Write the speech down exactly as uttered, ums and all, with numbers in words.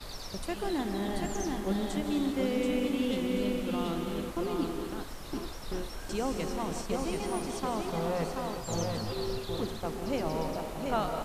최근에는, 최근에는 원주민들이 있는 그런 그 커뮤니티나 그 지역에서 재생에너지 사업을 하고 있다고 해요. 그러니까